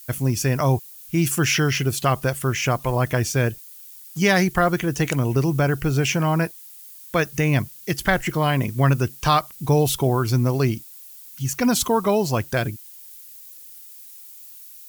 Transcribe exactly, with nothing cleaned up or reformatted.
definitely saying, oh, he for sure should have stopped that first shot. But like I said, yeah, he probably could have taken a little better position on it. But damn, it's Patrik Laine, one of the top goal scorers in the league. He's going to score goals like that.